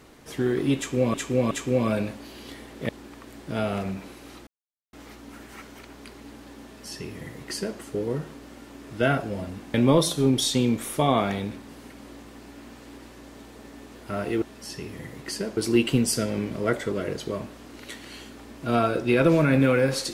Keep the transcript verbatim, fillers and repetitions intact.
through each one, each one, each one. And, um, let's see here, except for that one. And most of them seem fine. Uh, it, let's see here, except it was leaking some electrolyte as well. Uh, the other one I noticed